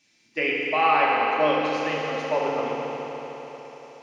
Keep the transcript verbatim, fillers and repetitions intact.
Day five of the close. This thing comes public on